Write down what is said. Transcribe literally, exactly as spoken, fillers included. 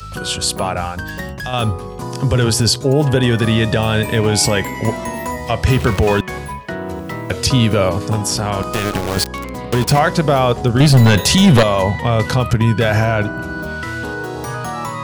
It was just spot on. Um, but it was this old video that he had done. It was like a paperboard, a TiVo. That's how dated it was. But he talked about the reason that TiVo, a company that had